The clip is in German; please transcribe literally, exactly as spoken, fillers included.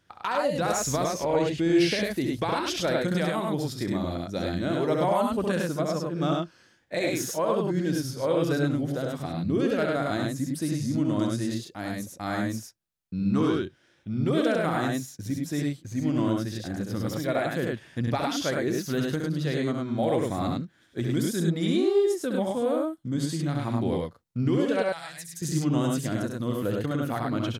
all das, was euch beschäftigt. Bahnstreik könnte ja auch ein großes Thema sein, ne? Oder Bauernproteste, was auch immer. Ey, es ist eure Bühne, es ist eure Sendung, ruft einfach an. null drei drei eins siebzig siebenundneunzig hundertzehn. null drei drei eins siebzig siebenundneunzig hundertzehn. Was mir gerade einfällt, wenn ein Bahnstreik ist, vielleicht könnte mich ja jemand mit dem Auto fahren. Ich müsste nächste Woche müsste ich nach Hamburg. null drei drei eins siebzig siebenundneunzig hundertzehn. Vielleicht können wir eine Fahrgemeinschaft